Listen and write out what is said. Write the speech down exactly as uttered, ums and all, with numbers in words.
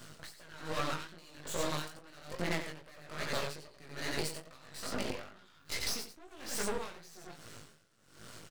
vuonna niin suomalaiset ovat menettäneet kaikilla kymmenen pilkku kahdeksan miljoonaa. Siis puolessa vuodessa